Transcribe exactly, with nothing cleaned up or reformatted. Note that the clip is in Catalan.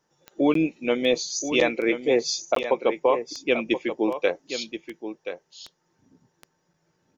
Un només s'hi enriqueix a poc a poc i amb dificultats.